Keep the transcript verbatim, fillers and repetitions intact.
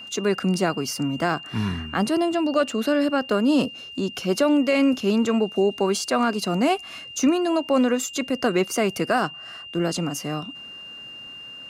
출입을 금지하고 있습니다. 음. 안전행정부가 조사를 해봤더니 이 개정된 개인정보보호법을 시정하기 전에 주민등록번호를 수집했던 웹사이트가 놀라지 마세요.